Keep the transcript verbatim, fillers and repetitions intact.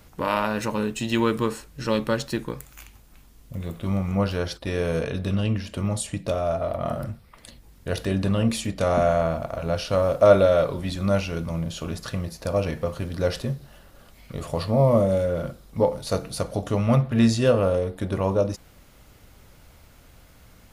bah genre tu dis ouais bof, j'aurais pas acheté quoi. Exactement. Moi, j'ai acheté euh, Elden Ring justement suite à. J'ai acheté Elden Ring suite à, à l'achat, à la, au visionnage dans le- sur les streams, et cetera. J'avais pas prévu de l'acheter. Et franchement, euh, bon, ça, ça procure moins de plaisir euh, que de le regarder.